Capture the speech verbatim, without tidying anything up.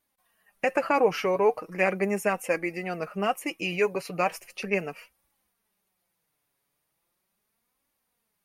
Это хороший урок для Организации Объединенных Наций и ее государств-членов.